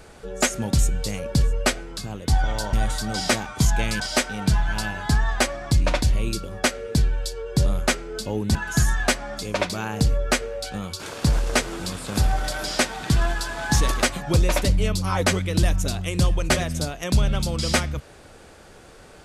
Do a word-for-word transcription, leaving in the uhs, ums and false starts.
Smoke some dank, call it Paul. National got the skank in the high. These haters, uh, old niggas, everybody, uh, you know what I'm saying? Check it. Well, it's the M I cricket letter, ain't no one better. And when I'm on the microphone,